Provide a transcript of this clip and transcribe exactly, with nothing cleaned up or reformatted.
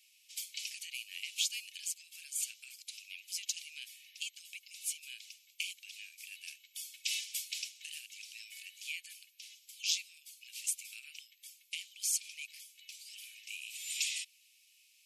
Katarina Epstein razgovara sa aktualnim muzičarima i dobitnicima E B A nagrada. Radio Beograd jedan uživo na festivalu Eurosonic u Holandiji.